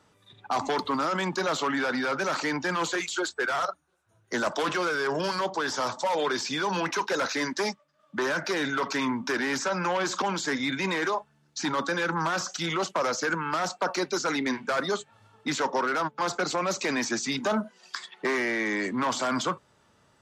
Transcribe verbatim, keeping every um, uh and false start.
Afortunadamente la solidaridad de la gente no se hizo esperar. El apoyo de D uno pues ha favorecido mucho que la gente vea que lo que interesa no es conseguir dinero, sino tener más kilos para hacer más paquetes alimentarios y socorrer a más personas que necesitan. Eh, nos han